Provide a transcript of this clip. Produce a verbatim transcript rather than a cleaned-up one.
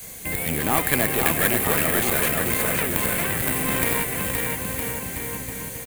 And you're now connected and ready for another session.